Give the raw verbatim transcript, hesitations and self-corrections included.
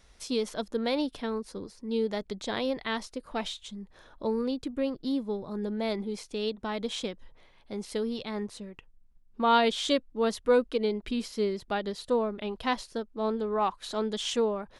Theus of the many councils knew that the giant asked the question only to bring evil on the men who stayed by the ship, and so he answered, "My ship was broken in pieces by the storm and cast up on the rocks on the shore,